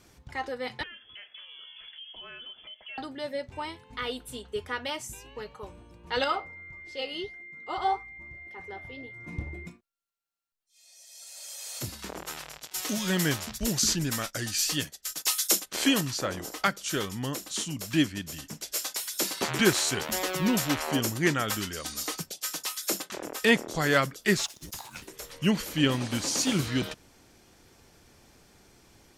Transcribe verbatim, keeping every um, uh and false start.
quatre-vingt-un w point haiti t k b e s point com. Allô, chérie? Oh oh, quatre la fini. Ou remet bon cinéma haïtien. Film ça yo actuellement sous D V D. De ce nouveau film Reynaldo Lerna. Incroyable escroc. Un film de Silvio